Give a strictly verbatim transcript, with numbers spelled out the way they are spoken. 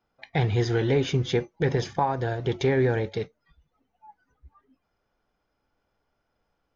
and his relationship with his father deteriorated.